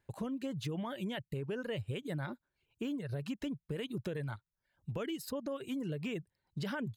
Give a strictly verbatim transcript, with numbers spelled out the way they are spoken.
ᱡᱚᱠᱷᱚᱱ ᱜᱮ ᱡᱚᱢᱟᱜ ᱤᱧᱟᱹᱜ ᱴᱮᱵᱤᱞ ᱨᱮ ᱦᱮᱡ ᱮᱱᱟ, ᱤᱧ ᱨᱟᱹᱜᱤᱛᱮᱧ ᱯᱮᱨᱮᱡ ᱩᱛᱟᱹᱨ ᱮᱱᱟ ᱾ ᱵᱟᱹᱲᱤᱡ ᱥᱚ ᱫᱚ ᱤᱧ ᱞᱟᱹᱜᱤᱫ ᱡᱟᱦᱟᱱ